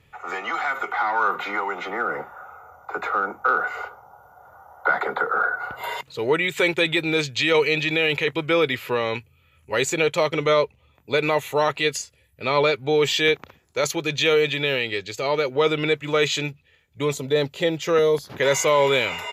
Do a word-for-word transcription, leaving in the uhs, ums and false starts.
then you have the power of geoengineering to turn Earth back into Earth. So where do you think they're getting this geoengineering capability from? Why are you sitting there talking about letting off rockets and all that bullshit? That's what the geoengineering is. Just all that weather manipulation, doing some damn chemtrails. Okay, that's all them.